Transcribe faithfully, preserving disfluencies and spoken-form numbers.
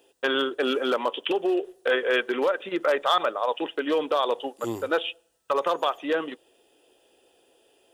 ال ال لما تطلبه دلوقتي يبقى يتعمل على طول في اليوم ده على طول، ما تستناش ثلاث اربع ايام.